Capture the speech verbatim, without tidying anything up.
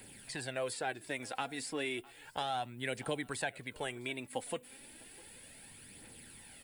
X's and O's side of things, obviously, um, you know, Jacoby Brissett could be playing meaningful football.